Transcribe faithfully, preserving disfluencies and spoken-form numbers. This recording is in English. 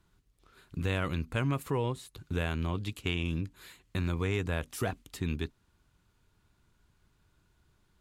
They are in permafrost, they are not decaying, in a way they're trapped in between.